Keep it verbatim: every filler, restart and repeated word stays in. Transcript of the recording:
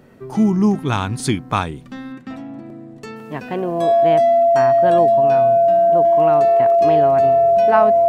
คู่ลูกหลานสืบไปอยากให้หนูแลป่าเพื่อลูกของเราลูกของเราจะไม่ร้อนเรา